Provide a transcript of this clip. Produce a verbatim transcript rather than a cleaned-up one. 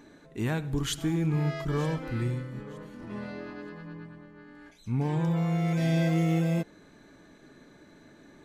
як бурштину кроплі мої.